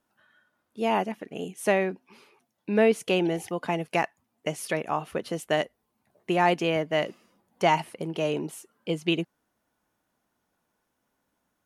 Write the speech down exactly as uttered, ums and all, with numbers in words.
Yeah, definitely. So most gamers will kind of get this straight off, which is that the idea that death in games is meaningful